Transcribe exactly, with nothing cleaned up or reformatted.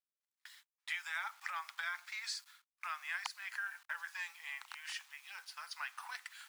Do that, put on the back piece, put on the ice maker, everything, and you should be good. So that's my quick